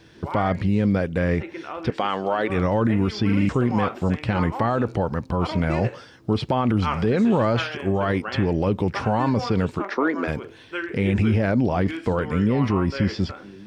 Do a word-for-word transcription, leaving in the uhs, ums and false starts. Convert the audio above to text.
five p.m. that day to find Wright had already received treatment from county fire department personnel. Responders then rushed Wright to a local trauma center for treatment, and he had life-threatening injuries. He says,